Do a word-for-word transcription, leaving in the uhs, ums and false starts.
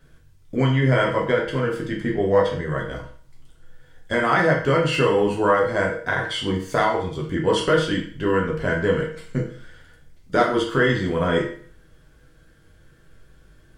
when you have, I've got two hundred fifty people watching me right now. And I have done shows where I've had actually thousands of people, especially during the pandemic. That was crazy when I